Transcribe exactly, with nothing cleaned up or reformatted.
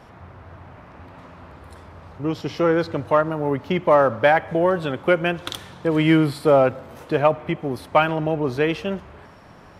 Bruce will show you this compartment where we keep our backboards and equipment that we use uh, to help people with spinal immobilization.